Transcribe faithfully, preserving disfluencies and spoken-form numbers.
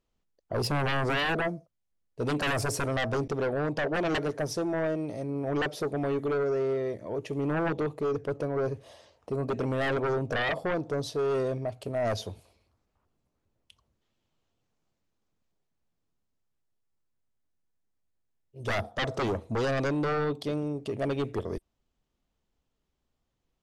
Ahí se nos vamos ahora. Te tengo que hacer unas veinte preguntas. Bueno, la que alcancemos en, en un lapso como yo creo de ocho minutos, que después tengo que, tengo que terminar algo de un trabajo, entonces más que nada eso. Ya, parto yo. Voy anotando quién, quién gana y quién pierde.